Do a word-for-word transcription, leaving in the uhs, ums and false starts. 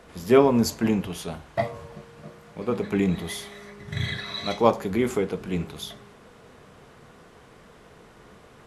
Сделан из плинтуса. Вот это плинтус. Накладка грифа — это плинтус.